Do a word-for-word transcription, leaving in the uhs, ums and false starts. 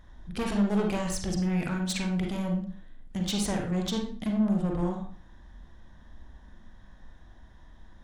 giving a little gasp as Mary Armstrong began. Then she sat rigid and immovable.